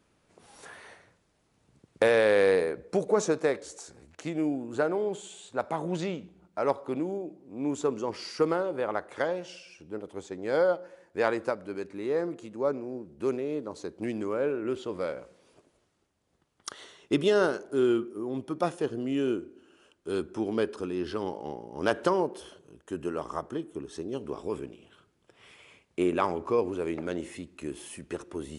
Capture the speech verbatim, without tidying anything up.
Et pourquoi ce texte qui nous annonce la parousie, alors que nous, nous sommes en chemin vers la crèche de notre Seigneur, vers l'étape de Bethléem qui doit nous donner dans cette nuit de Noël le Sauveur? Eh bien, euh, on ne peut pas faire mieux euh, pour mettre les gens en, en attente que de leur rappeler que le Seigneur doit revenir. Et là encore, vous avez une magnifique superposition